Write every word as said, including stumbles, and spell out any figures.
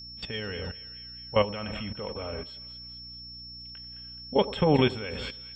Material. Well done if you've got those. What tool is this?